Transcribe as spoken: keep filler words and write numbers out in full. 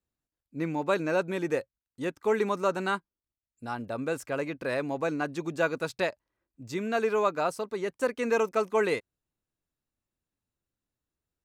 ನಿಮ್ ಮೊಬೈಲ್ ನೆಲದ್ಮೇಲಿದೆ, ಎತ್ಕೊಳಿ ಮೊದ್ಲು ಅದನ್ನ. ನಾನ್ ಡಂಬೆಲ್ಸ್ ಕೆಳಗಿಟ್ರೆ ಮೊಬೈಲ್ ನಜ್ಜುಗುಜ್ಜಾಗತ್ತಷ್ಟೇ. ಜಿಮ್ನಲ್ಲಿರುವಾಗ ಸ್ವಲ್ಪ ಎಚ್ಚರ್ಕೆಯಿಂದ ಇರೋದ್ ಕಲ್ತ್ಕೊಳಿ.